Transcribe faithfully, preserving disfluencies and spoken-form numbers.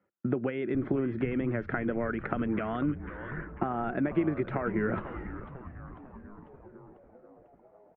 the way it influenced gaming has kind of already come and gone. Uh, and that game is Guitar Hero.